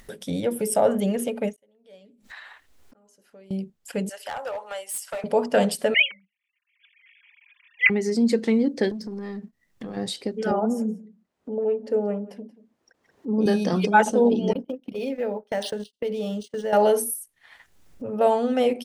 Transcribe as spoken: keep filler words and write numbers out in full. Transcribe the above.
aqui, eu fui sozinha, sem conhecer ninguém. Nossa, foi, foi desafiador, mas foi importante também. Mas a gente aprende tanto, né? Eu acho que é tão... Nossa, muito, muito. Muda E tanto a eu nossa acho vida. muito incrível que essas experiências, elas vão meio que